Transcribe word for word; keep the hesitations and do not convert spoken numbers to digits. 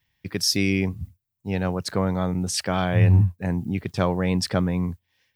you could see, you know, what's going on in the sky, mm-hmm. and, and you could tell rain's coming